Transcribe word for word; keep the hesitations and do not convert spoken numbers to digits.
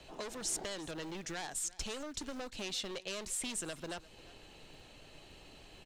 Overspend on a new dress, tailored to the location and season of the